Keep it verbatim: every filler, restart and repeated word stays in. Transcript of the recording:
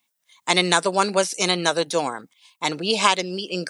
and another one was in another dorm. And we had a meet and